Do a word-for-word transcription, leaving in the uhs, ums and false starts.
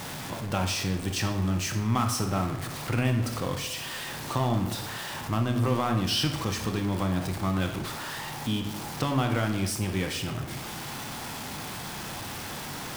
da się wyciągnąć masę danych, prędkość, kąt, manewrowanie, szybkość podejmowania tych manewrów i to nagranie jest niewyjaśnione.